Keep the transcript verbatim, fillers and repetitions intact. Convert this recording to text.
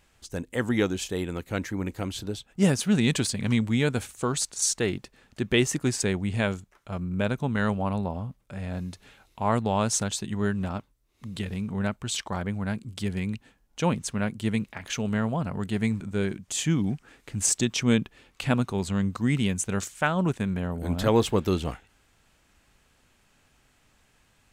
than every other state in the country when it comes to this? Yeah, it's really interesting. I mean, we are the first state to basically say we have a medical marijuana law, and our law is such that you are not getting, we're not prescribing, we're not giving joints. We're not giving actual marijuana. We're giving the two constituent chemicals or ingredients that are found within marijuana. And tell us what those are.